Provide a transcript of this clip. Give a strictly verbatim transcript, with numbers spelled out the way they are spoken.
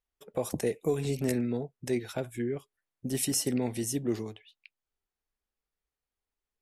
portait originellement des gravures difficilement visibles aujourd'hui.